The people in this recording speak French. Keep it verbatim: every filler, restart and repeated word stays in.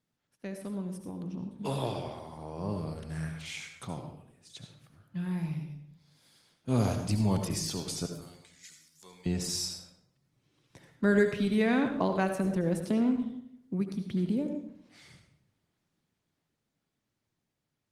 C'était ça mon histoire d'aujourd'hui. Oh, Nash, calisse, Jennifer. Ouais. Ah, dis-moi tes sources avant que je vomisse. Murderpedia, All That's Interesting, Wikipédia.